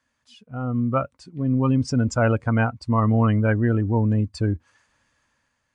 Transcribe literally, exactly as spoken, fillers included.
Um, but when Williamson and Taylor come out tomorrow morning, they really will need to